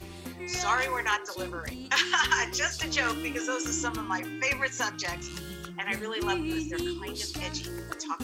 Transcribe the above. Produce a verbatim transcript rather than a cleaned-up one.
Sorry we're not delivering. Just a joke, because those are some of my favorite subjects, and I really love them because they're kind of edgy. We talk